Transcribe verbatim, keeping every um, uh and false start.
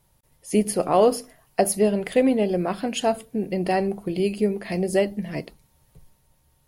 Sieht so aus, als wären kriminelle Machenschaften in deinem Kollegium keine Seltenheit.